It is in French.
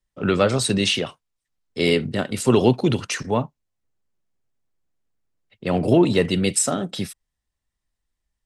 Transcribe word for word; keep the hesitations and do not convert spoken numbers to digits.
Le vagin se déchire. Et bien, il faut le recoudre, tu vois. Et en gros, il y a des médecins qui